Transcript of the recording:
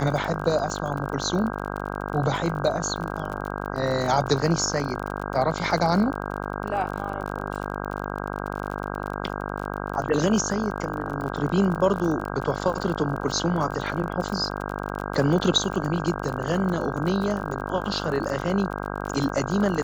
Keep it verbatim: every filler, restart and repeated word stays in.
انا بحب اسمع ام كلثوم، وبحب اسمع آه عبد الغني السيد. تعرفي حاجه عنه؟ لا ما اعرفوش. عبد الغني السيد كان من المطربين برضو بتوع فتره ام كلثوم وعبد الحليم حافظ. كان مطرب صوته جميل جدا، غنى اغنيه من اشهر الاغاني القديمه اللي